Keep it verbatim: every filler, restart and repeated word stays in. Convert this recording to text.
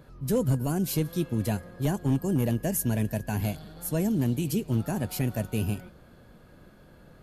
जो भगवान शिव की पूजा या उनको निरंतर स्मरण करता है, स्वयं नंदी जी उनका रक्षण करते हैं।